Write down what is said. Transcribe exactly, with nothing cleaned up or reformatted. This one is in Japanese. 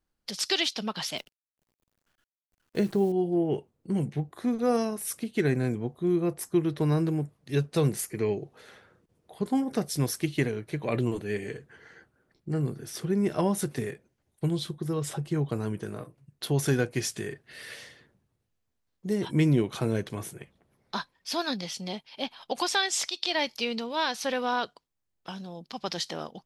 作る人任せ。えっと、まあ、僕が好き嫌いないんで、僕が作ると何でもやっちゃうんですけど、子供たちの好き嫌いが結構あるので、なので、それに合わせて、この食材は避けようかな、みたいな調整だけして、で、メニューを考えてますね。あ、そうなんですね。え、お子さん好き嫌いっていうのは、それは、あの、パパとしては